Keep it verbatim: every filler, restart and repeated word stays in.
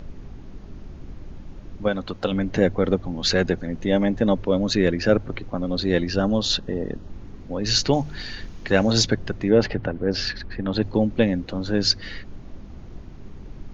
Bueno, totalmente de acuerdo con usted. Definitivamente no podemos idealizar porque cuando nos idealizamos, eh, como dices tú, creamos expectativas que tal vez si no se cumplen, entonces